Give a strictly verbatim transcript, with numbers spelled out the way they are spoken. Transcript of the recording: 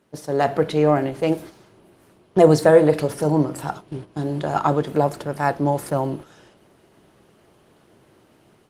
a celebrity or anything. There was very little film of her, and uh, I would have loved to have had more film